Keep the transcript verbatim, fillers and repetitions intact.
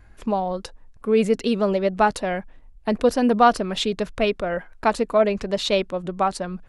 Mold. Grease it evenly with butter and put on the bottom a sheet of paper cut according to the shape of the bottom